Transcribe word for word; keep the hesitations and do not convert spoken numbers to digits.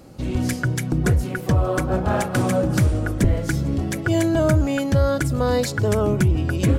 You know me, not my story.